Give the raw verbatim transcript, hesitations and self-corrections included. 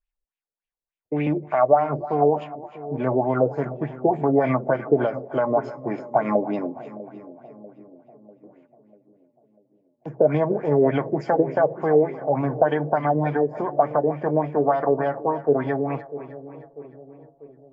Y avanzo y luego vuelvo a hacer justo, voy a notar que las planas se están moviendo. También eh, lo que hice ahorita fue aumentar el tamaño de esto, hasta un momento va a rodear todo, pero ya unos